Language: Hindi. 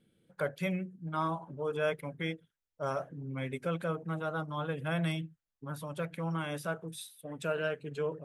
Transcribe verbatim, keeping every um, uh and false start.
कठिन ना हो जाए, क्योंकि मेडिकल का उतना ज्यादा नॉलेज है नहीं। मैं सोचा क्यों ना ऐसा कुछ सोचा जाए कि जो